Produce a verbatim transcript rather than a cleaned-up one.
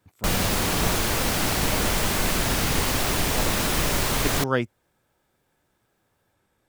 The great